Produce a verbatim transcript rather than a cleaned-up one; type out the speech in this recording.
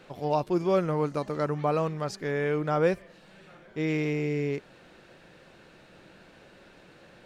No juego a fútbol, no he vuelto a tocar un balón más que una vez. Y,